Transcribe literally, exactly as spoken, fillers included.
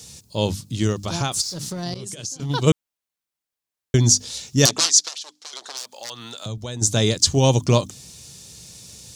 of Europe, perhaps. That's the phrase. We'll yeah, great special program coming up on uh, Wednesday at twelve o'clock.